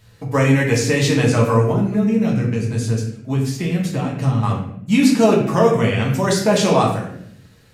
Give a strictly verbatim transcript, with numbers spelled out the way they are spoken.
Brainerd Decision has over one million other businesses with Stamps dot com. Use code PROGRAM for a special offer.